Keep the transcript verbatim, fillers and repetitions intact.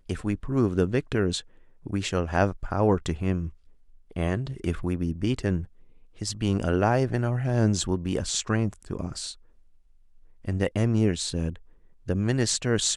If we prove the victors, we shall have power to him. And if we be beaten, his being alive in our hands will be a strength to us." And the emir said, "The ministers